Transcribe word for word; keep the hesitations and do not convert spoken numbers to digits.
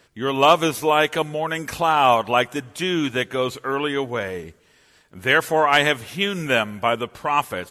Your love is like a morning cloud, like the dew that goes early away. Therefore I have hewn them by the prophets